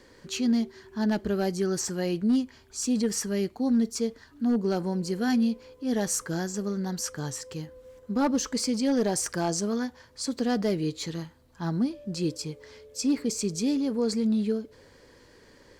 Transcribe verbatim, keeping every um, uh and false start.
Чины она проводила свои дни, сидя в своей комнате на угловом диване, и рассказывала нам сказки. Бабушка сидела и рассказывала с утра до вечера, а мы, дети, тихо сидели возле нее